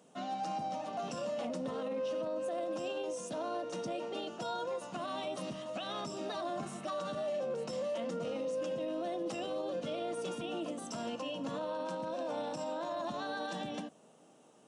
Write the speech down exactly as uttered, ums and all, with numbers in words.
And Archibald said he sought to take me for his prize from the skies, and pierce me through and through. This you see his mighty mind.